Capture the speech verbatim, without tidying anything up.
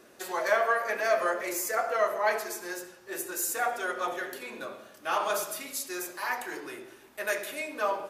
Forever and ever, a scepter of righteousness is the scepter of your kingdom. Now I must teach this accurately. In a kingdom,